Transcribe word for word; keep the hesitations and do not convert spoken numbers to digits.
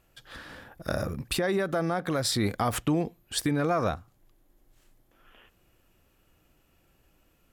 Ε, ποια η αντανάκλαση αυτού στην Ελλάδα?